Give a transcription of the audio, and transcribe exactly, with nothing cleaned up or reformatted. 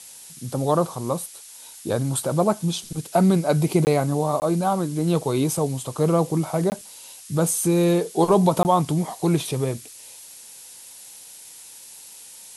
انت مجرد خلصت، يعني مستقبلك مش متأمن قد كده. يعني هو اي نعم الدنيا كويسة ومستقرة وكل حاجة، بس آه، اوروبا طبعا طموح كل الشباب.